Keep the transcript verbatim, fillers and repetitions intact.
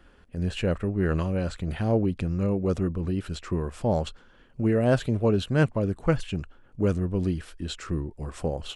In this chapter, we are not asking how we can know whether a belief is true or false. We are asking what is meant by the question whether a belief is true or false.